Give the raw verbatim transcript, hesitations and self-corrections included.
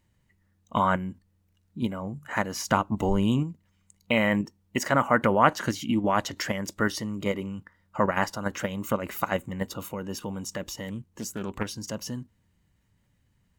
on, you know, how to stop bullying. And it's kind of hard to watch because you watch a trans person getting harassed on a train for like five minutes before this woman steps in, this little person steps in.